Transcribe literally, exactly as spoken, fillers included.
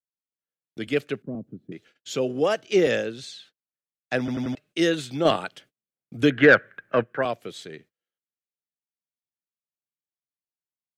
The gift of prophecy. So what is and what is not the gift of prophecy?